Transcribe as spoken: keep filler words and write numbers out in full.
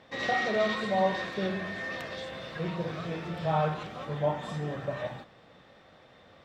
Zakken dan zum Alten, mit der Geschwindigkeit von maximal etwa acht